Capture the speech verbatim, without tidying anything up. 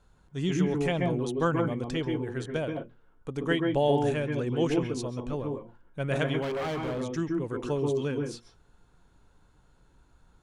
The usual candle was burning on the table near his bed, but the great bald head lay motionless on the pillow, and the heavy white eyebrows drooped over closed lids.